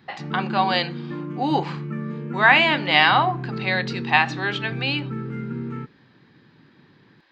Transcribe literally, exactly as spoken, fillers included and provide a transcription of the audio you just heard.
I'm going, ooh, where I am now compared to past version of me,